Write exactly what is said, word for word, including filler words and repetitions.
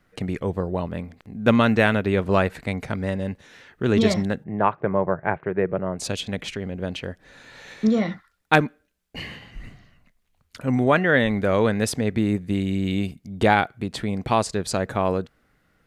can be overwhelming. The mundanity of life can come in and really just yeah. n- knock them over after they've been on such an extreme adventure. Yeah. I'm I'm wondering though, and this may be the gap between positive psychology